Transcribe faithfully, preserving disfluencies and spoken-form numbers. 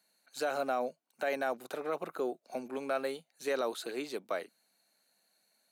जाहोनाव दायना बुथारग्राफोरखौ हमग्लुंनानै जेलाव सोहैजोब्बाय।